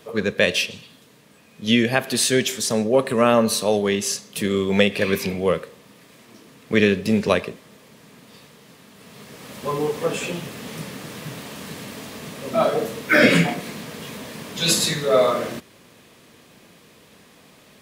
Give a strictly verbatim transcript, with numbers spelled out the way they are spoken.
with Apache. You have to search for some workarounds always to make everything work. We didn't like it. One more question? Uh, just to uh